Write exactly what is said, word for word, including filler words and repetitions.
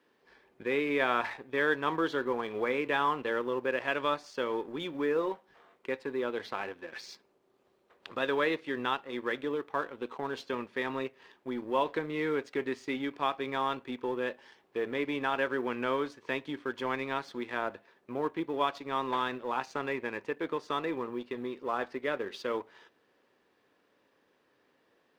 They, uh, their numbers are going way down. They're a little bit ahead of us, so we will get to the other side of this. By the way, if you're not a regular part of the Cornerstone family, we welcome you. It's good to see you popping on, people that, that maybe not everyone knows. Thank you for joining us. We had more people watching online last Sunday than a typical Sunday when we can meet live together. So